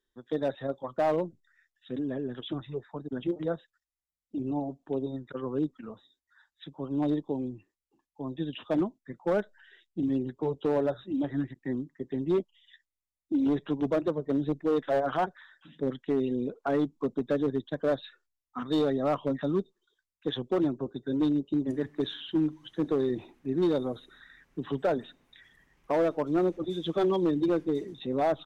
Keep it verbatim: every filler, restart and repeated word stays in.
carretera se ha cortado, la, la erosión ha sido fuerte, las lluvias, y no pueden entrar los vehículos. Se coordinó ayer con, con Tito Chuscano, de COER, y me indicó todas las imágenes que te, que te envié, y es preocupante porque no se puede trabajar, porque el, hay propietarios de chacras arriba y abajo del talud que se oponen, porque también hay que entender que es un sustento de, de vida los, los frutales. Ahora, coordinando con Tito Chuscano, me indica que se va a